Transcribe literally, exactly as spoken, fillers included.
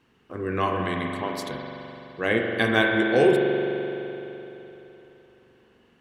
and we're not remaining constant, right? And that we also